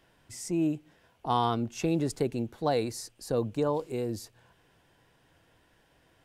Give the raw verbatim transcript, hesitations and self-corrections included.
You see um, changes taking place. So Gil is